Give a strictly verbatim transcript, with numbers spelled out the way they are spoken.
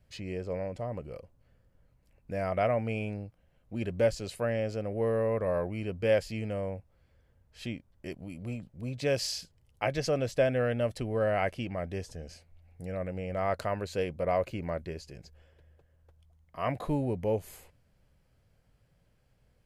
she is a long time ago. Now, that don't mean we the bestest friends in the world or we the best, you know, she, it, we, we, we just, I just understand her enough to where I keep my distance. You know what I mean? I'll conversate, but I'll keep my distance. I'm cool with both